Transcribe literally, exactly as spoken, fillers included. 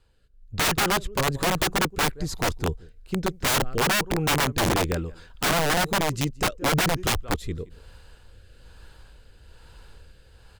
দলটা রোজ পাঁচ ঘন্টা করে প্র্যাকটিস করতো, কিন্তু তারপরেও টুর্নামেন্টে হেরে গেল। আমি মনে করি জিতটা ওদেরই প্রাপ্য ছিল।